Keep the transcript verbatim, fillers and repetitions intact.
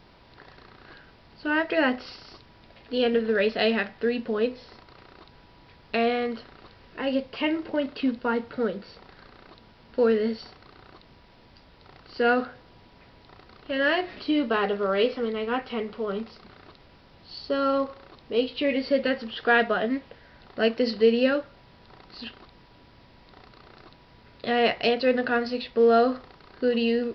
So after that's the end of the race, I have three points, and I get ten point two five points for this. So, yeah, not too bad of a race. I mean, I got ten points. So, make sure to hit that subscribe button, like this video, uh, answer in the comment section below, who do you